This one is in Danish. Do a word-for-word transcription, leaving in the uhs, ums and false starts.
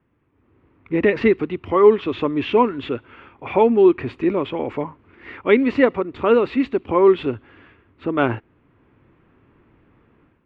Vi har i dag set på de prøvelser, som misundelse og hovmod kan stille os overfor. Og inden vi ser på den tredje og sidste prøvelse, som er